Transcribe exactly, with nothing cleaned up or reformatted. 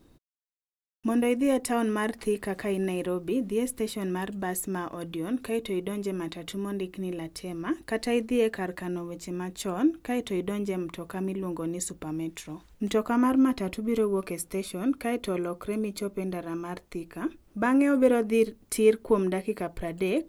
Mondo idhi e taon mar Thika ka in Nairobi, dhi e stesen mar bas ma Odeon, kaeto idonj e matatu mondik ni Latema, kata idhi e kar kano weche machon, kaeto idonj e mtoka miluongo ni Super Metro. Mtoka mar matatu biro wuok e stesen, kaeto olokre michop e ndara mar Thika. Bang'e obiro dhi tir kuom dakika pradek,